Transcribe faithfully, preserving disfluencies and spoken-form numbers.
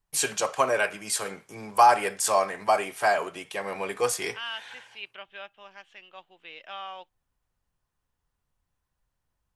Il Giappone era diviso in, in varie zone, in vari feudi, chiamiamoli così. Ah, sì, sì, proprio epoca Sengoku. ve- Oh,